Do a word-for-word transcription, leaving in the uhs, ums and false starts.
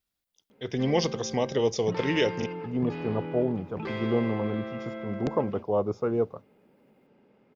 Это не может рассматриваться в отрыве от необходимости наполнить определенным аналитическим духом доклады Совета.